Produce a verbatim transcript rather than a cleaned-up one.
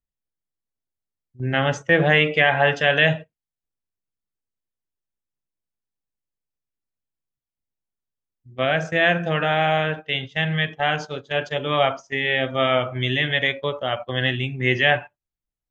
नमस्ते भाई, क्या हाल चाल है। बस यार, थोड़ा टेंशन में था। सोचा चलो आपसे अब आप मिले मेरे को, तो आपको मैंने लिंक भेजा।